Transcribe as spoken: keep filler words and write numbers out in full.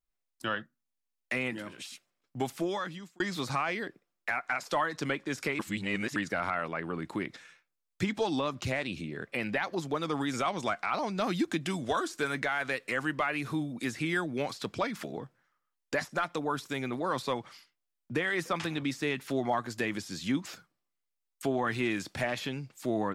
Right. And yeah. before Hugh Freeze was hired, I, I started to make this case. And this Freeze got hired like really quick. People love Caddy here. And that was one of the reasons I was like, I don't know. You could do worse than a guy that everybody who is here wants to play for. That's not the worst thing in the world. So there is something to be said for Marcus Davis's youth, for his passion for